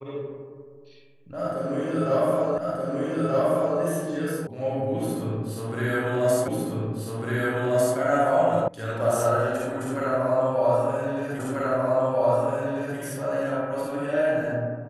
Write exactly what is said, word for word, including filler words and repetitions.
Não, também ainda tava falando, ah, também ainda tava falando esses dias com o Augusto sobre o nosso Augusto, sobre o nosso carnaval, né? Que ano passado a gente curtiu o carnaval no Rosa, mas ele curtiu o carnaval no Rosa, mas ele já tem que se planejar a próxima viagem, né?